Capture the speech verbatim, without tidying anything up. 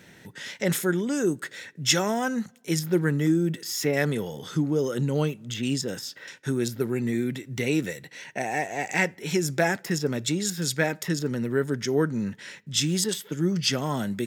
And for Luke, John is the renewed Samuel who will anoint Jesus, who is the renewed David. At his baptism, at Jesus' baptism in the River Jordan, Jesus, through John,